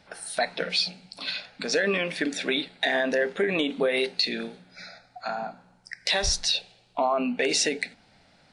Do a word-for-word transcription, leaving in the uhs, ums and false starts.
effectors, because they're new in Fume three and they're a pretty neat way to uh, test on basic